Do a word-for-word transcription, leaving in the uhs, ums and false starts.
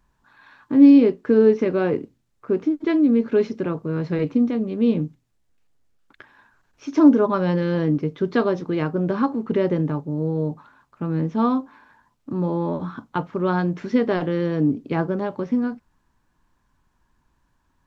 아니, 그 제가 그 팀장님이 그러시더라고요. 저희 팀장님이 시청 들어가면은 이제 쫓아가지고 야근도 하고 그래야 된다고 그러면서 뭐 하- 앞으로 한 두세 달은 야근할 거 생각